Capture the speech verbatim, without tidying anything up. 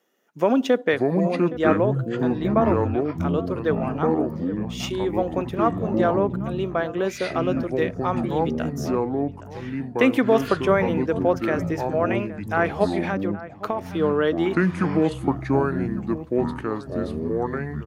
Vom începe cu Vom un începe dialog cu în un limba română dialog alături de în limba Oana română și vom alături de continua cu un dialog Oana în limba engleză și alături vom de ambii continua cu un invitați. dialog în limba Thank you both for engleză joining the alături de podcast this ambii morning. I invitați. hope you had your coffee already. Thank you both for joining the podcast this morning.